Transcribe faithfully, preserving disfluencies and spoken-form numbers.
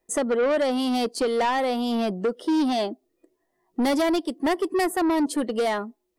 सब रो रहे हैं, चिल्ला रहे हैं, दुखी हैं। न जाने कितना कितना सामान छूट गया।